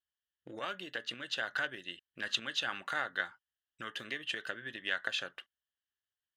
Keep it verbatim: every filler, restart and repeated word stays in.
Wagita kimwe kya kabiri na kimwe kya mukaaga notunga ebicweka bibiri bya kashatu.